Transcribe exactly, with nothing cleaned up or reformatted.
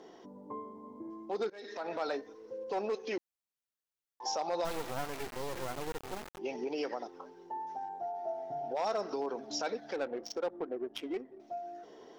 புதுகை பண்பலை தொண்ணூத்தி சமுதாய வானொலி நேயர்கள் அனைவருக்கும் என் இனிய வணக்கம். வாரந்தோறும் சனிக்கிழமை சிறப்பு நிகழ்ச்சியில்